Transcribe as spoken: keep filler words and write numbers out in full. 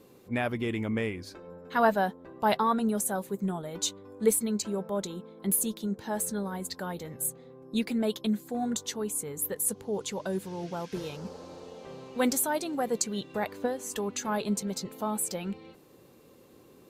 navigating a maze. However, by arming yourself with knowledge, listening to your body, and seeking personalized guidance, you can make informed choices that support your overall well-being. When deciding whether to eat breakfast or try intermittent fasting,